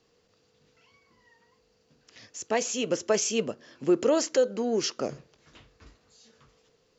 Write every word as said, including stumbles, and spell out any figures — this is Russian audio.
спасибо спасибо вы просто душка